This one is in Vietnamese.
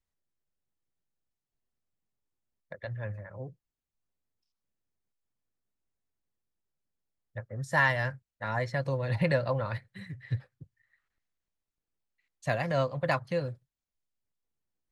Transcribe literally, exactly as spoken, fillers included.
Cạnh tranh hoàn hảo. Đặc điểm sai hả? Trời sao tôi mà đoán được ông nội. Sao đoán được, ông phải đọc chứ.